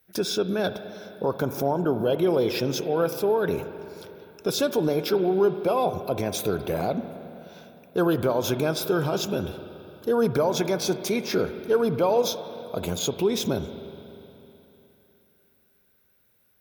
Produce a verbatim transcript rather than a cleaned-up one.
to submit or conform to regulations or authority. The sinful nature will rebel against their dad. It rebels against their husband. It rebels against a teacher. It rebels against a policeman.